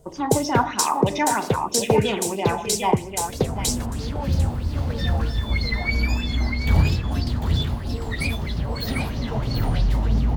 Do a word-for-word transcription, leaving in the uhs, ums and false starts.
我突然会想，好，我正好就是有点无聊，现在无聊现在。